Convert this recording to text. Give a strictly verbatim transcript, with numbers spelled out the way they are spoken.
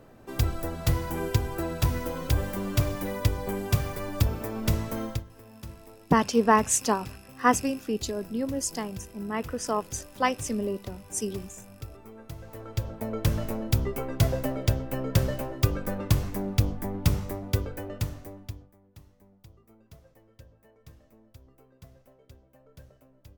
Pativac staff has been featured numerous times in Microsoft's Flight Simulator series.